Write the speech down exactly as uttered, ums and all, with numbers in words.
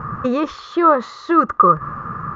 еще шутку